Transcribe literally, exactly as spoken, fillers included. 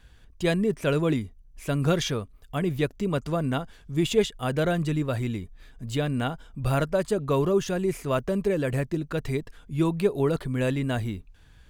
त्यांनी चळवळी, संघर्ष आणि व्यक्तिमत्त्वांना विशेष आदरांजली वाहिली, ज्यांना भारताच्या गौरवशाली स्वातंत्र्यलढ्यातील कथेत योग्य ओळख मिळाली नाही.